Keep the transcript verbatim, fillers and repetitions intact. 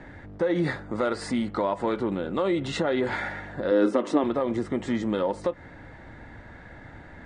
tej wersji koła Fortuny. No i dzisiaj e, zaczynamy tam, gdzie skończyliśmy ostatnio.